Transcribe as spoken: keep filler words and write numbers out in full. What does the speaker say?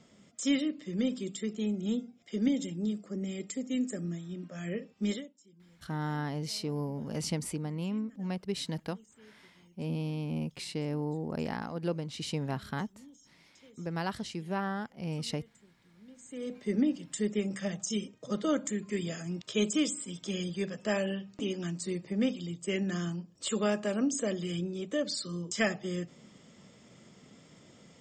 今日平面给确定你平面人你可能确定怎么样吧איזשהו, איזשהם סימנים, הוא מת בשנתו, כשהוא היה עוד לא בן שישים ואחת. במהלך השבעה שהייתה...